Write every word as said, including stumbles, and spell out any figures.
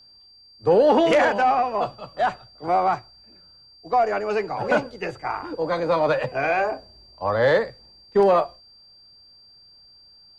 どうも。いやどうも。いやこんばんは。おかわりありませんか。お元気ですか。おかげさまで。えー、あれ今日は